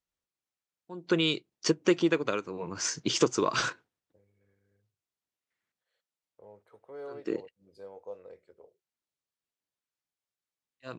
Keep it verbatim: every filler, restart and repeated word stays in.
ほんとに絶対聞いたことあると思います。ひとつは。へえ。ああ、曲名を見てもなんで全然わかんないけど。いや、